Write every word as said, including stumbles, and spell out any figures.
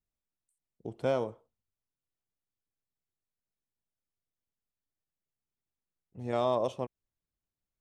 اوتاوا. هي اه اشهر.